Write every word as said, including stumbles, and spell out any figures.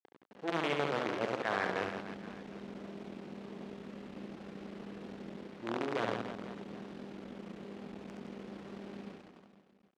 พรุ่งนี้มันมาถึงราชการนะรู้ยัง